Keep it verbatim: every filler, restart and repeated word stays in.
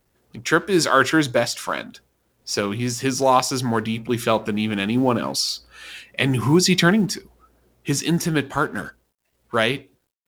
Like, Trip is Archer's best friend. So his, his loss is more deeply felt than even anyone else. And who is he turning to? His intimate partner, right?